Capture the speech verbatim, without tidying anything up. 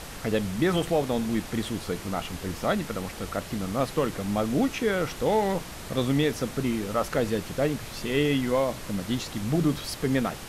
Хотя, безусловно, он будет присутствовать в нашем предсказании, потому что картина настолько могучая, что, разумеется, при рассказе о «Титанике» все ее автоматически будут вспоминать.